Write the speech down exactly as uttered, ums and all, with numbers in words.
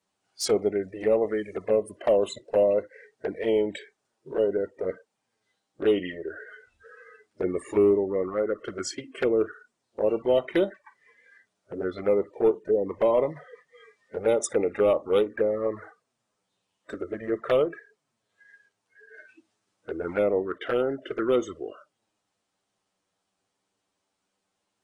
so that it'd be elevated above the power supply and aimed right at the radiator. Then the fluid will run right up to this heat killer water block here, and there's another port there on the bottom, and that's going to drop right down to the video card, and then that'll return to the reservoir.